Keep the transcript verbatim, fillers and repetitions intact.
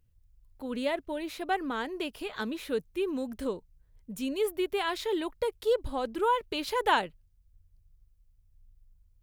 Courier পরিষেবার মান দেখে আমি সত্যিই মুগ্ধ। জিনিস দিতে আসা লোকটা কী ভদ্র আর পেশাদার!